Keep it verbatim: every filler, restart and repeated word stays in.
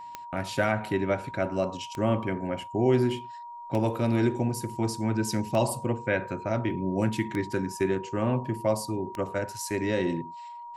achar que ele vai ficar do lado de Trump em algumas coisas, colocando ele como se fosse, vamos dizer assim, um falso profeta, sabe? O anticristo ali seria Trump, o falso profeta seria ele.